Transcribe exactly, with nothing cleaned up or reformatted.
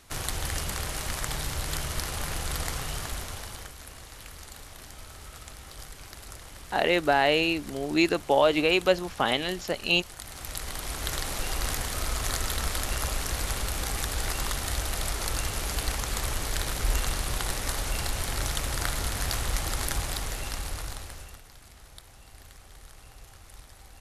अरे भाई मूवी तो पहुंच गई, बस वो फाइनल सीन।